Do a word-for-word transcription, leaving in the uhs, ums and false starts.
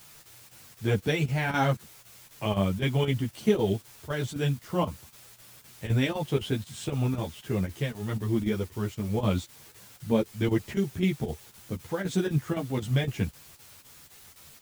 that they have, uh, they're going to kill President Trump. And they also said to someone else, too, and I can't remember who the other person was, but there were two people. But President Trump was mentioned.